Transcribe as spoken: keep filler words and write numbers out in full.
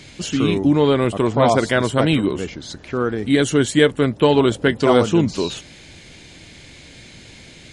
Sí, uno de nuestros más cercanos amigos. Y eso es cierto en todo el espectro de asuntos.